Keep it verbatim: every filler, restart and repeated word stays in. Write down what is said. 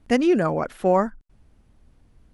Then you know what for.